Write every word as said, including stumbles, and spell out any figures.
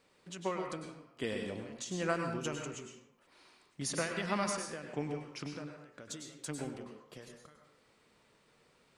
헤즈볼 등의 영을 친일한 무장조직 이스라엘이 하마스에 대한 공격을 중단할 때까지 등공격을 계속하고